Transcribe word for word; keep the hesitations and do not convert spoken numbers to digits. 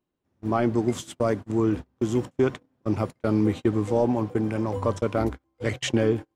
in meinem Berufszweig wohl gesucht wird und habe dann mich hier beworben und bin dann auch Gott sei Dank recht schnell